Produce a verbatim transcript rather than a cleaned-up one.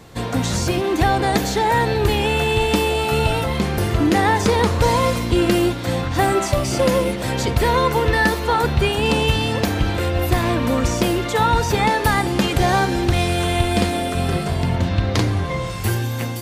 不是心跳的证明，那些回忆很清晰，谁都不能否定，在我心中写满你的名。